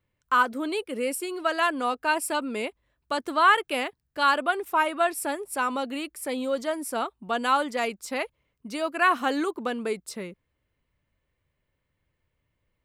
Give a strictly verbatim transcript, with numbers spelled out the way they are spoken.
आधुनिक रेसिंगवला नौकासभमे पतवारकेँ carbon fibre सन सामग्रीक संयोजनसँ बनाओल जाइत छै जे ओकरा हल्लुक बनबैत छै।